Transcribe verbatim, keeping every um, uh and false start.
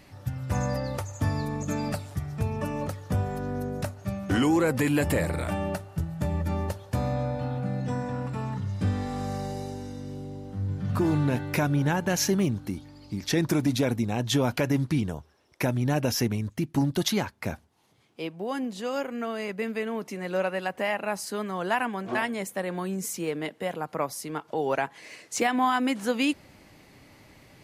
L'ora della Terra. Con Caminada Sementi, il centro di giardinaggio a Cadempino. caminadasementi punto c h. E buongiorno e benvenuti nell'Ora della Terra, sono Lara Montagna e staremo insieme per la prossima ora. Siamo a Mezzovicco.